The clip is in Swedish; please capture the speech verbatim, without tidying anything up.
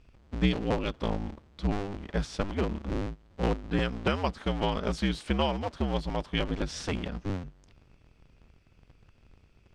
det året de tog S M-guld. Och det, den matchen var, alltså just finalmatchen var som match jag ville se.